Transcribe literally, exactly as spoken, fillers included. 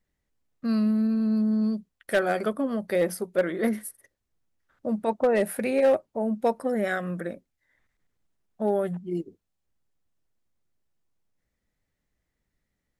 Mm, claro, algo como que de supervivencia. Un poco de frío o un poco de hambre. Oye,